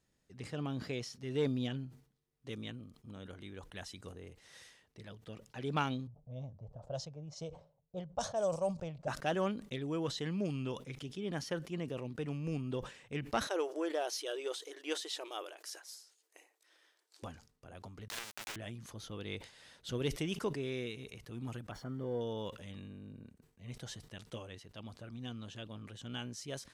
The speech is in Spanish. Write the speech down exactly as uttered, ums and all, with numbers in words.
de Hermann Hesse, de Demian, Demian, uno de los libros clásicos de, del autor alemán, ¿eh? de esta frase que dice: el pájaro rompe el cascarón, el huevo es el mundo, el que quiere nacer tiene que romper un mundo, el pájaro vuela hacia Dios, el Dios se llama Abraxas. ¿eh? Bueno, para completar la info sobre, sobre este disco que estuvimos repasando en, en estos estertores, estamos terminando ya con Resonancias.